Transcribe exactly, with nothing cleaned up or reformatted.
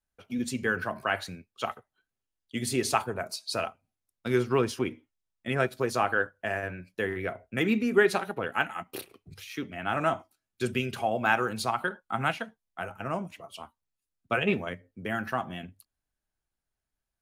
you could see Barron Trump practicing soccer. You can see his soccer nets set up. Like, it was really sweet. And he liked to play soccer, and there you go. Maybe he'd be a great soccer player. I don't shoot, man. I don't know. Does being tall matter in soccer? I'm not sure. I don't, I don't know much about soccer. But anyway, Barron Trump, man.